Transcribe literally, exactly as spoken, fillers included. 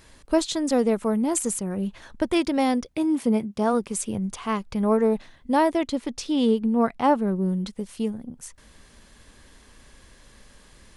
Questions are therefore necessary, but they demand infinite delicacy and tact in order neither to fatigue nor ever wound the feelings.